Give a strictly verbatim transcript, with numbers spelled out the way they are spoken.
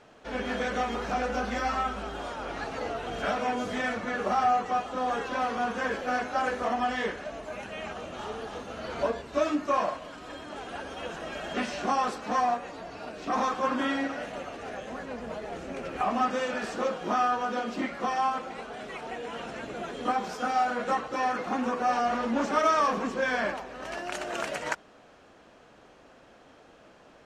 বেগম খালেদা জিয়া এবং বিএনপির ভারপ্রাপ্ত চেয়ারম্যান দেশ নায়ক তারেক রহমানের অত্যন্ত বিশ্বস্ত সহকর্মী, আমাদের শ্রদ্ধাভাজন শিক্ষক প্রফেসর ডক্টর খন্দকার মোশাররফ হোসেন।